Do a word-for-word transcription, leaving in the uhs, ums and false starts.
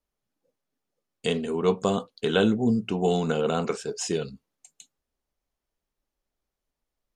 En Europa, el álbum tuvo una gran recepción.